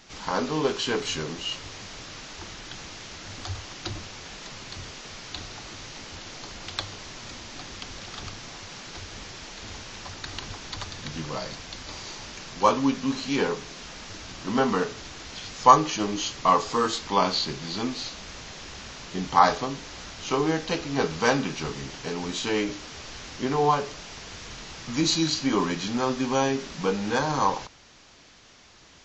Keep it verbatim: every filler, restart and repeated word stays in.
handle exceptions, divide. What we do here, remember, functions are first-class citizens in Python, so we are taking advantage of it, and we say, you know what, this is the original divide, but now